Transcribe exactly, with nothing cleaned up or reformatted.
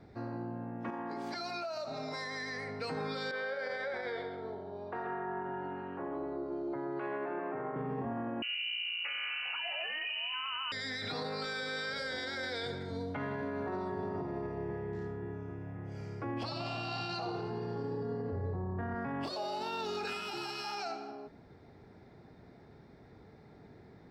If you love me, don't let Don't let go. Hold, hold on.